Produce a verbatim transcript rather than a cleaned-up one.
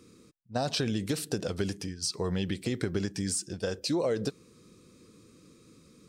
naturally gifted abilities or maybe capabilities that you are